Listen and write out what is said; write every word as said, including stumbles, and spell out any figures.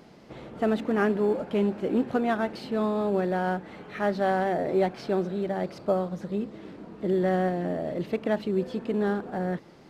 ثم شكون عنده كانت اون بروميير اكسيون ولا حاجه اكسيون صغيره اكسبور صغير. الفكره في ويتي كنا